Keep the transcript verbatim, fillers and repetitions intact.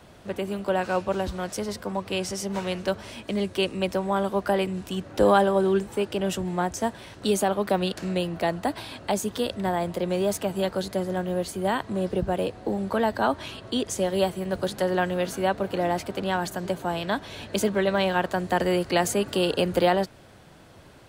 Me apetece un colacao por las noches, es como que es ese momento en el que me tomo algo calentito, algo dulce, que no es un matcha, y es algo que a mí me encanta. Así que nada, entre medias que hacía cositas de la universidad, me preparé un colacao y seguí haciendo cositas de la universidad porque la verdad es que tenía bastante faena. Es el problema de llegar tan tarde de clase que entre a las